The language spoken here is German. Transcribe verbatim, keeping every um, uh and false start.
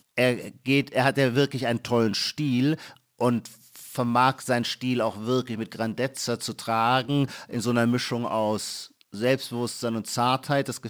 er geht, er hat ja wirklich einen tollen Stil und vermag seinen Stil auch wirklich mit Grandezza zu tragen, in so einer Mischung aus Selbstbewusstsein und Zartheit. Das